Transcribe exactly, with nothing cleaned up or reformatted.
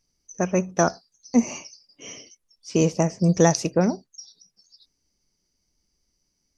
Correcto. Sí, esta es un clásico, ¿no?